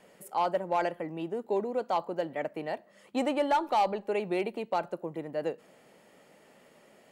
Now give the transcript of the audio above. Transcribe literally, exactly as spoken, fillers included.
ஆதரவாளர்கள் மீது கொடூர தாக்குதல் நடத்தினர். இதையெல்லாம் காவல்துறை வேடிக்கை பார்த்துக் கொண்டிருந்தது.